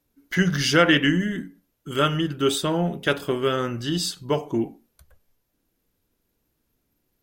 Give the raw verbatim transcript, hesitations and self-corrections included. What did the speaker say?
Puig-Jalelu, vingt mille deux cent quatre-vingt-dix Borgo